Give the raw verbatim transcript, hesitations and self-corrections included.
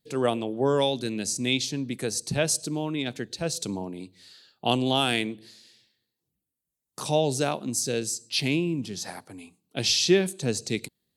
around the world in this nation because testimony after testimony online calls out and says change is happening. A shift has taken